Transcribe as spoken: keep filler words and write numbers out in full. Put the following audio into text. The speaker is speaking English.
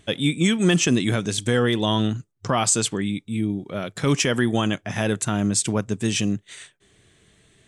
Uh, you, you mentioned that you have this very long process where you, you uh, coach everyone ahead of time as to what the vision